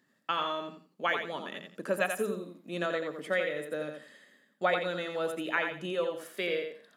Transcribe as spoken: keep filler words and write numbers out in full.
um, white woman, because that's who, you know, they were portrayed as. The white woman was the ideal fit